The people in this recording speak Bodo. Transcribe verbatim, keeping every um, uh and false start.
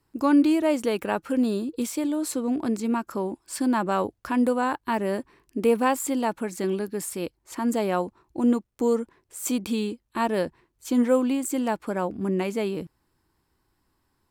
ग'न्डि रायज्लायग्राफोरनि इसेल' सुबुं अनजिमाखौ सोनाबाव खान्डवा आरो देभास जिल्लाफोरजों लोगोसे सानजायाव अनूपपुर, सिधि आरो सिंरौली जिल्लाफोराव मोननाय जायो।